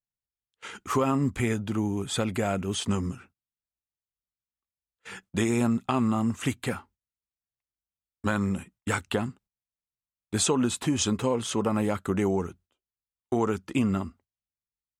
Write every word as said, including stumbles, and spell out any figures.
Juan Pedro Salgados nummer. Det är en annan flicka. Men jackan? Det såldes tusentals sådana jackor det året. Året innan.